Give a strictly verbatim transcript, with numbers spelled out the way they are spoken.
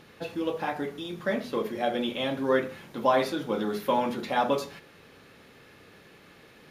Hewlett Packard ePrint, so if you have any Android devices, whether it's phones or tablets,